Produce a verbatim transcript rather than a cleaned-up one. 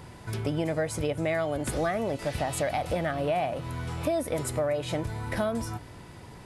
The University of Maryland's Langley professor at N I A. His inspiration comes